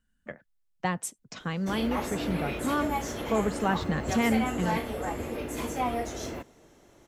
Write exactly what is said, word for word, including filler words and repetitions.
That's timelinenutrition.com forward slash nat10. And